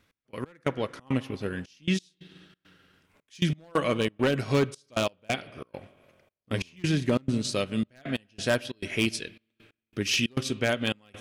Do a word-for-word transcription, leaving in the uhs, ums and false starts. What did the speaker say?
well, I read a couple of comics with her, and she's she's more of a Red Hood style Batgirl. Like, she uses guns and stuff, and Batman just absolutely hates it. But she looks at Batman like